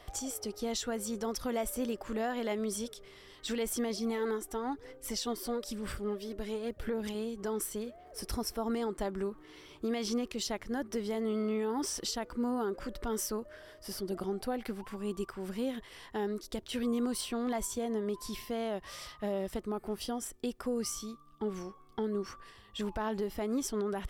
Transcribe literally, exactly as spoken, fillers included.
Artiste qui a choisi d'entrelacer les couleurs et la musique. Je vous laisse imaginer un instant ces chansons qui vous font vibrer, pleurer, danser, se transformer en tableau. Imaginez que chaque note devienne une nuance, chaque mot un coup de pinceau. Ce sont de grandes toiles que vous pourrez découvrir, euh, qui capturent une émotion, la sienne, mais qui fait, euh, faites-moi confiance, écho aussi en vous, en nous. Je vous parle de Fanny, son nom d'artiste.